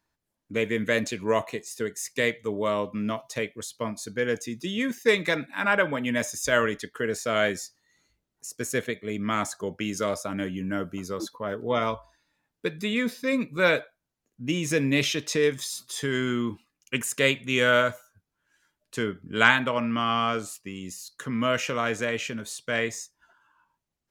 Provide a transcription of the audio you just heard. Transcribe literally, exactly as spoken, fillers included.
they've invented rockets to escape the world and not take responsibility. Do you think, and, and I don't want you necessarily to criticize specifically Musk or Bezos, I know you know Bezos quite well, but do you think that these initiatives to escape the Earth, to land on Mars, these commercialization of space,